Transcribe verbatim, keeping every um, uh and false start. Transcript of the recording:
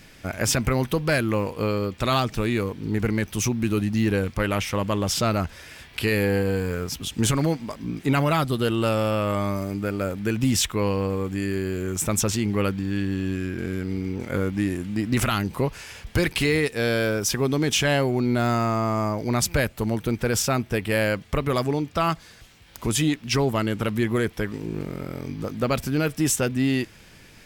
è sempre molto bello. Eh, tra l'altro io mi permetto subito di dire, poi lascio la palla a Sara, che mi sono innamorato del, del, del disco di Stanza Singola di, di, di, di Franco, perché eh, secondo me c'è un, un aspetto molto interessante che è proprio la volontà così giovane, tra virgolette, da parte di un artista di